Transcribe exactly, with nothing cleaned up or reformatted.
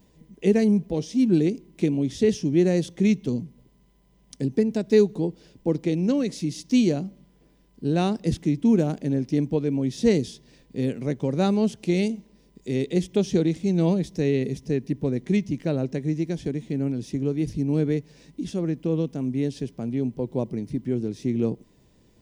era imposible que Moisés hubiera escrito el Pentateuco porque no existía la escritura en el tiempo de Moisés. Eh, recordamos que eh, esto se originó, este, este tipo de crítica, la alta crítica, se originó en el siglo diecinueve y sobre todo también se expandió un poco a principios del siglo